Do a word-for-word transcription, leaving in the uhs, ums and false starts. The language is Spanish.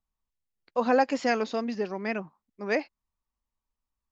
Ojalá que sean los zombies de Romero, ¿no ve?